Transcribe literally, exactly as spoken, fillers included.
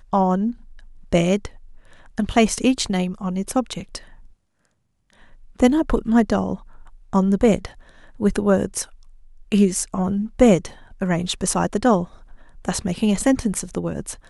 on, bed, and placed each name on its object. Then I put my doll on the bed with the words is on bed arranged beside the doll, thus making a sentence of the words